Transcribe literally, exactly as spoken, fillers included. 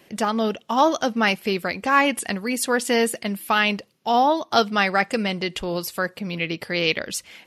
Download all of my favorite guides and resources and find all of my recommended tools for community creators.